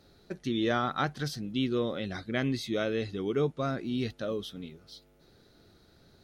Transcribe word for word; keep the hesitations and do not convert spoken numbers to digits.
Esta actividad ha trascendido en las grandes ciudades de Europa y Estados Unidos.